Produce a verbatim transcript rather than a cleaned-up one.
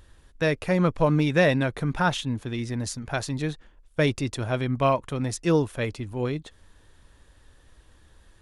There came upon me then a compassion for these innocent passengers, fated to have embarked on this ill-fated voyage.